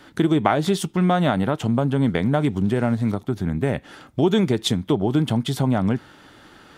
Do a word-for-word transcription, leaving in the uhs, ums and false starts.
그리고 이 말실수뿐만이 아니라 전반적인 맥락이 문제라는 생각도 드는데 모든 계층 또 모든 정치 성향을